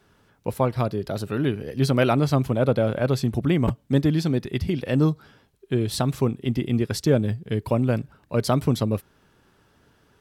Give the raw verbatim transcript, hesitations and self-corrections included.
hvor folk har det, der er selvfølgelig, ligesom alle andre samfund, er der, der, er der sine problemer, men det er ligesom et, et helt andet øh, samfund end det, end det resterende øh, Grønland, og et samfund, som er